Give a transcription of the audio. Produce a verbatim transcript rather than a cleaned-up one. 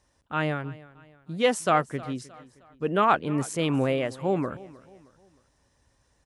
Ion: Yes, Socrates, but not in the same way as Homer.